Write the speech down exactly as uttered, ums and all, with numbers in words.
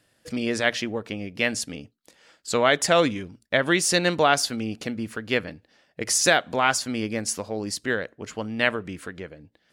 me is actually working against me. So I tell you, every sin and blasphemy can be forgiven, except blasphemy against the Holy Spirit, which will never be forgiven.